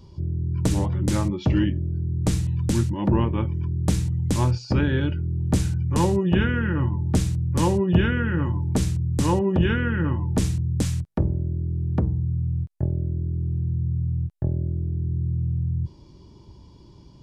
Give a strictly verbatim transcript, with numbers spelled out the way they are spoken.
walking down the street with my brother. I said, oh yeah, oh yeah, oh yeah.